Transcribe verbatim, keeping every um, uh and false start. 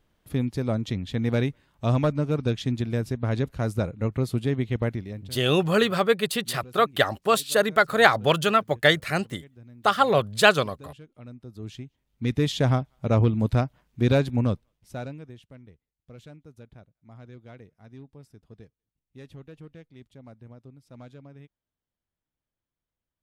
फिल्मचे launching शनिवारी अहमदनगर दक्षिण जिल्ह्याचे भाजप खासदार डॉक्टर सुजय विखे पाटील यांच्या जेउभଳି भाबे किछि छात्र क्याम्पस चारि पाखरे आवर्जना पकाई थांती ताहा लज्जाजनक। अनंत जोशी, मितेश शाह, राहुल मुथा, विराज मुनोत, सारंग देशपांडे, प्रशांत जठार, महादेव गाडे आदी उपस्थित होते। या छोट्या छोट्या क्लिपच्या माध्यमातून समाजामध्ये